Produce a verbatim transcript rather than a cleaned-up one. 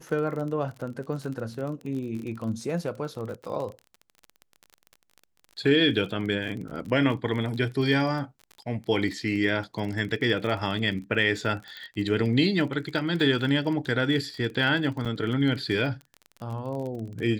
fui agarrando bastante concentración y, y conciencia, pues, sobre todo. Sí, yo también. Ah, Bueno, por lo menos yo estudiaba con policías, con gente que ya trabajaba en empresas, y yo era un niño prácticamente, yo tenía como que era diecisiete años cuando entré a la universidad. Oh, Y